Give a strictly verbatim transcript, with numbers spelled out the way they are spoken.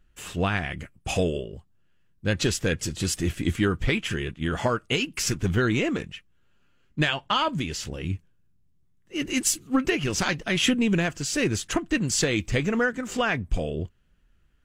flag pole. That just, that's just, if, if you're a patriot, your heart aches at the very image. Now, obviously, it, it's ridiculous. I, I shouldn't even have to say this. Trump didn't say, take an American flagpole